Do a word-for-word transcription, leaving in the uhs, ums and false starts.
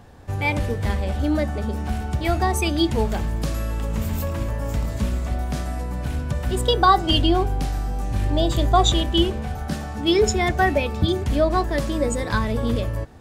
पैर टूटा है, हिम्मत नहीं, योगा से ही होगा। इसके बाद वीडियो में शिल्पा शेट्टी व्हील चेयर पर बैठी योगा करती नजर आ रही है।